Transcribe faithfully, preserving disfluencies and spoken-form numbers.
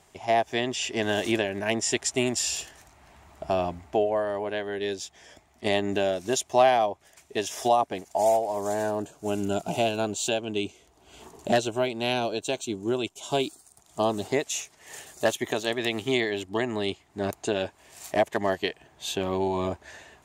half inch in a, either a nine sixteenths uh, bore or whatever it is. And uh, this plow is flopping all around when uh, I had it on the seventy. As of right now, it's actually really tight on the hitch. That's because everything here is Brindley, not uh, aftermarket. So uh,